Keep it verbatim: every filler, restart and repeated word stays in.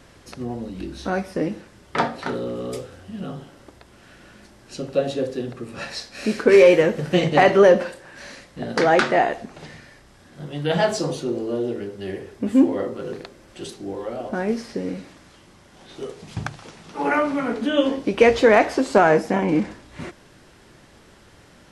It's normal use. I see. But, uh, you know, sometimes you have to improvise. Be creative. Yeah. Ad lib. Yeah. Like that. I mean, they had some sort of leather in there before, mm-hmm. but it just wore out. I see. So, what I'm going to do... You get your exercise, don't you?